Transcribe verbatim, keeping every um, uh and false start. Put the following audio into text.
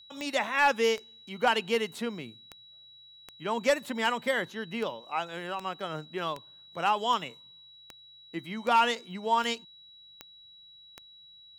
want me to have it, you got to get it to me. You don't get it to me, I don't care. It's your deal. I, I'm not going to, you know, but I want it. If you got it, you want it.